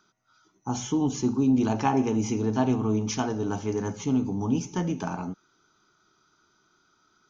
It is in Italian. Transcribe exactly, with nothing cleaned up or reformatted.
Assunse quindi la carica di segretario provinciale della Federazione Comunista di Taranto.